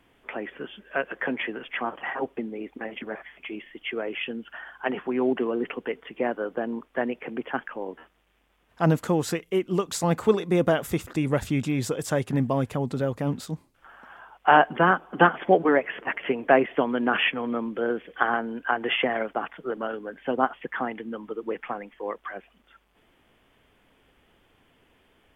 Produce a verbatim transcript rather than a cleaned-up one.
place that's a country that's trying to help in these major refugee situations, and if we all do a little bit together, then then it can be tackled. And of course, it, it looks like, will it be about fifty refugees that are taken in by Calderdale Council? Uh, that that's what we're expecting based on the national numbers and, and a share of that at the moment. So that's the kind of number that we're planning for at present.